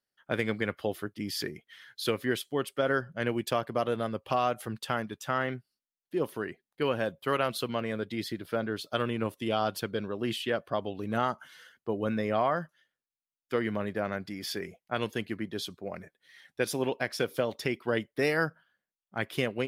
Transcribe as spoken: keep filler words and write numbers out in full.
I think I'm going to pull for D C. So if you're a sports bettor, I know we talk about it on the pod from time to time. Feel free. Go ahead. Throw down some money on the D C Defenders. I don't even know if the odds have been released yet. Probably not. But when they are, throw your money down on D C. I don't think you'll be disappointed. That's a little X F L take right there. I can't wait